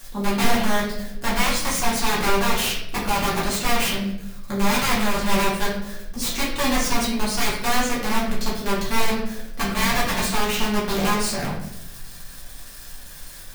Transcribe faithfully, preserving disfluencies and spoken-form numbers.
On the one hand, there was the sensory wish regarding the distortion. On the other hand, however, the stricter necessity of safeguards at that particular time, the greater the distortion would be also.